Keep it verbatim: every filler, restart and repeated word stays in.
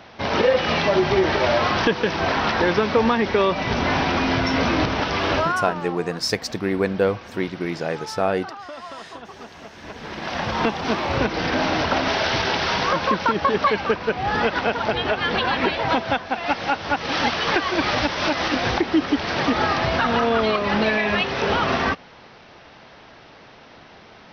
There's Uncle Michael. They timed it within a six degree window, three degrees either side. Oh man.